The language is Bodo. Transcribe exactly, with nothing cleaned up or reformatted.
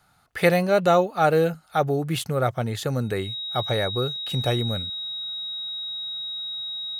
फेरेंगा दाउ आरो आबौ बिष्णु राभानि सोमोन्दै आफायाबो खिन्थायोमोन।